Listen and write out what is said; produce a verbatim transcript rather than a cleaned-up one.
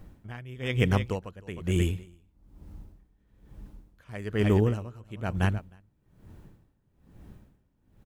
แม่นี้ก็ยังเห็นทำตัวปกติดีใครจะไปรู้ล่ะว่าเขาคิดแบบนั้น